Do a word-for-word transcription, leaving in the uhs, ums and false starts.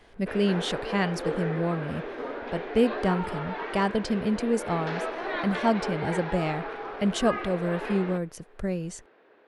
McLean shook hands with him warmly, but Big Duncan gathered him into his arms and hugged him as a bear and choked over a few words of praise.